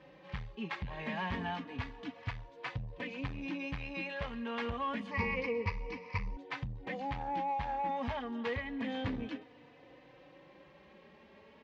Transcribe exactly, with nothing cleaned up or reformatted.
ikhayalami ilondoloze uhambe nami